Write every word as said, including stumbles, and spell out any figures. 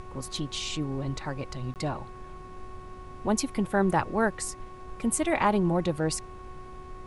equals Qi Shu and target Da Yu Do. Once you've confirmed that works, consider adding more diverse